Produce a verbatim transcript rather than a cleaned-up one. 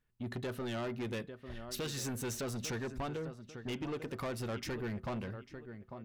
You could definitely argue that, especially since this doesn't trigger plunder, maybe look at the cards that are triggering plunder.